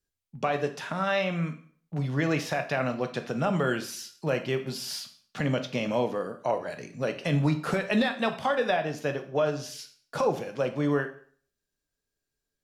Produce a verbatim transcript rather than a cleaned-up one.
by the time we really sat down and looked at the numbers, like it was pretty much game over already. Like, and we could, and now, now part of that is that it was COVID. Like we were